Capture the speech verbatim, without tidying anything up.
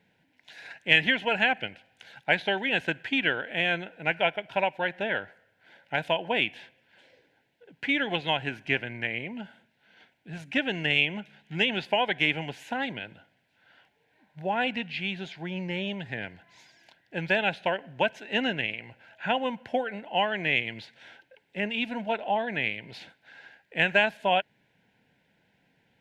And here's what happened. I started reading. I said, Peter, and, and I got, got caught up right there. I thought, wait, Peter was not his given name. His given name, the name his father gave him was Simon. Why did Jesus rename him? And then I start, what's in a name? How important are names? And even what are names? And that thought